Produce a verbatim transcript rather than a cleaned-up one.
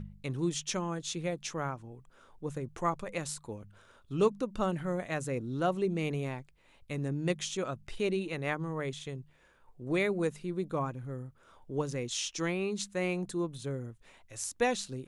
in whose charge she had traveled with a proper escort, looked upon her as a lovely maniac, and the mixture of pity and admiration wherewith he regarded her was a strange thing to observe, especially